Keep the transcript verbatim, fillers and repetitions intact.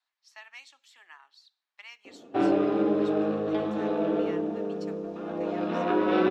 Serveis opcionals. Prèvia sol·licitud es pot utilitzar l'enviant de mitja cua que hi ha